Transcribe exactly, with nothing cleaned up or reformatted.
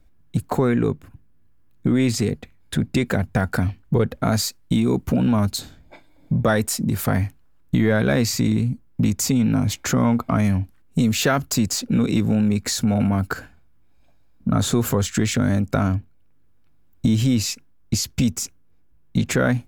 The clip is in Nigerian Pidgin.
e coil up, raise head to take attack am. But as e open mouth, bite the fire, e realize say the thing na strong iron. Him sharp teeth no even make small mark. Na so frustration enter am. E hiss, e spit, e try